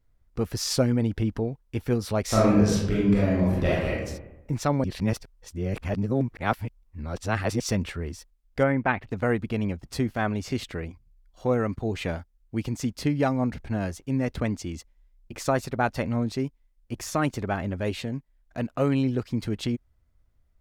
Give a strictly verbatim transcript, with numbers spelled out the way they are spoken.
But for so many people, it feels like something that's been going on for decades. In some ways, centuries. Going back to the very beginning of the two families' history, Hoyer and Porsche, we can see two young entrepreneurs in their twenties, excited about technology, excited about innovation, and only looking to achieve